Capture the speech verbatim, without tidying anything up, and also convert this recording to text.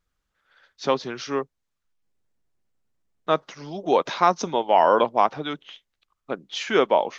小琴师。那如果他这么玩儿的话，他就很确保